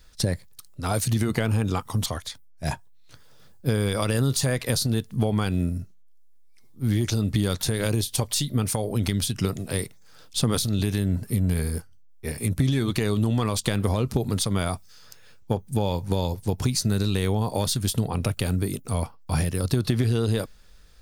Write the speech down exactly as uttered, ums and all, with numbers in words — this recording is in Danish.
tag? Nej, fordi vi vil jo gerne have en lang kontrakt. Ja. Øh, og det andet tag er sådan lidt, hvor man i virkeligheden bliver tag, er det top ti, man får en gennemsnitsløn af, som er sådan lidt en, en, øh, ja, en billig udgave, nogen man også gerne vil holde på, men som er, hvor, hvor, hvor, hvor prisen er det lavere, også hvis nogle andre gerne vil ind og, og have det. Og det er jo det, vi havde her.